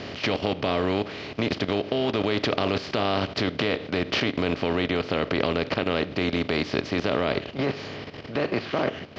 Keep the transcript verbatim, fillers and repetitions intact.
Johor Bahru needs to go all the way to Alor to get the treatment for radiotherapy on a kind of like daily basis. Is that right? Yes, that is right.